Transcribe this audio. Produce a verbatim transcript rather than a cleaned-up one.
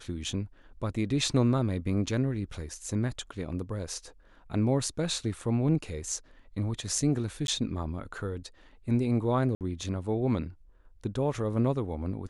occlusion by the additional mammae being generally placed symmetrically on the breast, and more especially from one case in which a single efficient mamma occurred in the inguinal region of a woman, the daughter of another woman with